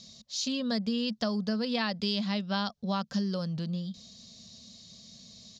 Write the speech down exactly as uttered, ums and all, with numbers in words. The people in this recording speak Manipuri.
ꯁꯤꯃꯗꯤ ꯇꯧꯗꯕ ꯌꯥꯗꯦ ꯍꯥꯏꯕ ꯋꯥꯈꯜꯂꯣꯟꯗꯨꯅꯤ꯫